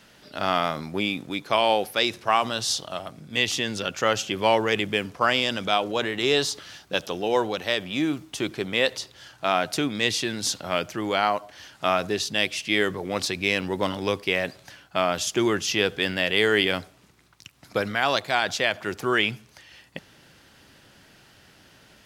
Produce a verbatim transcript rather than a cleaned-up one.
Um, we, we call Faith Promise uh, Missions. I trust you've already been praying about what it is that the Lord would have you to commit uh, to missions uh, throughout uh, this next year. But once again, we're going to look at uh, stewardship in that area. But Malachi chapter three,